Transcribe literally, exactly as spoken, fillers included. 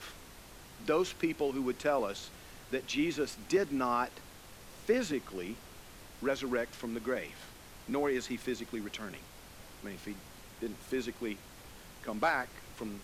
those people who would tell us that Jesus did not physically resurrect from the grave, nor is he physically returning. I mean, if he didn't physically come back from